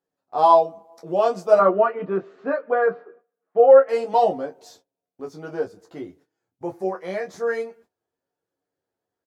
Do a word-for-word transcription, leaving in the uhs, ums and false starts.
uh, ones that I want you to sit with for a moment. Listen to this, it's key. Before answering